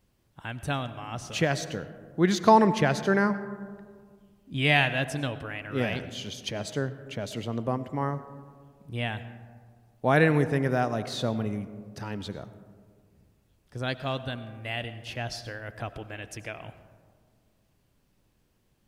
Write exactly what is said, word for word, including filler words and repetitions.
I'm telling Masa. Chester. We just calling him Chester now? Yeah, that's a no-brainer, yeah, right? It's just Chester. Chester's on the bump tomorrow? Yeah. Why didn't we think of that like so many times ago? Because I called them Ned and Chester a couple minutes ago.